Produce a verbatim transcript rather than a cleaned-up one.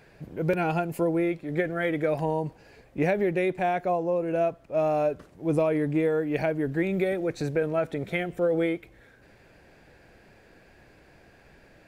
You've been out hunting for a week, you're getting ready to go home. You have your day pack all loaded up uh, with all your gear. You have your green gate, which has been left in camp for a week.